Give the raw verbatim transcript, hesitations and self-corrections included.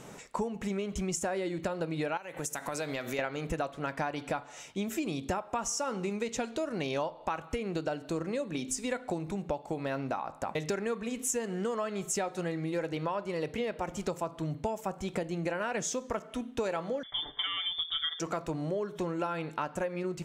Complimenti, mi stai aiutando a migliorare, questa cosa mi ha veramente dato una carica infinita. Passando invece al torneo, partendo dal torneo Blitz, vi racconto un po' com'è andata. Nel torneo Blitz non ho iniziato nel migliore dei modi, nelle prime partite ho fatto un po' fatica ad ingranare, soprattutto era molto giocato molto online a tre minuti